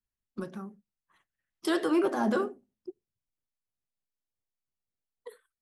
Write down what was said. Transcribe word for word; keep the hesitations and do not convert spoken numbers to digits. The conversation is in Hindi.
बताओ। चलो तुम ही बता दो।